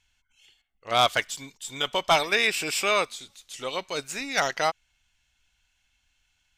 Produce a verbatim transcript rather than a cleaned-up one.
Ah, fait que tu, tu n'as pas parlé, c'est ça. Tu, tu, tu l'auras pas dit encore.